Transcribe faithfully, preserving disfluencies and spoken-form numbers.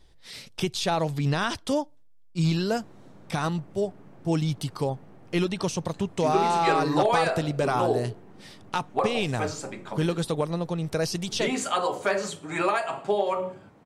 che ci ha rovinato il campo politico, e lo dico soprattutto alla parte liberale. Appena quello che sto guardando con interesse dice